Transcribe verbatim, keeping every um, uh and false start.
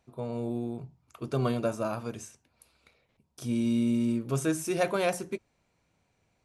com o, o tamanho das árvores, que você se reconhece